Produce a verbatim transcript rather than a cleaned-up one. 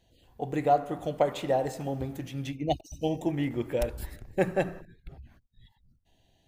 Obrigado por compartilhar esse momento de indignação comigo, cara.